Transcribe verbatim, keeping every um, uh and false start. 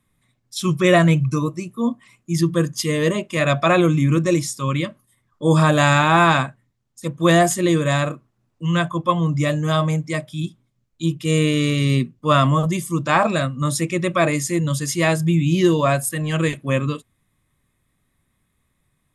súper anecdótico y súper chévere, quedará para los libros de la historia. Ojalá se pueda celebrar una Copa Mundial nuevamente aquí y que podamos disfrutarla. No sé qué te parece, no sé si has vivido o has tenido recuerdos